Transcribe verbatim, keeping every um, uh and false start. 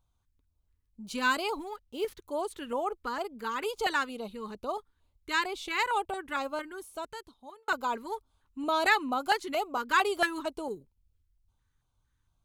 જ્યારે હું East cost road પર ગાડી ચલાવી રહ્યો હતો ત્યારે શેર ઓટો ડ્રાઈવરનું સતત હોર્ન વગાડવું મારા મગજને બગાડી ગયું હતું.